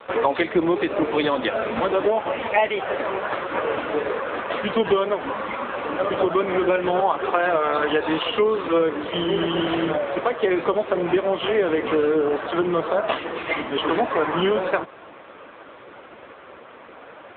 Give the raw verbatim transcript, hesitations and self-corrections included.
En quelques mots, qu'est-ce que vous pourriez en dire? Moi d'abord, allez. Plutôt bonne. Plutôt bonne globalement. Après, il euh, y a des choses qui... Je sais pas qu'elles commencent à me déranger avec euh, Steven Moffat, mais je commence à mieux faire.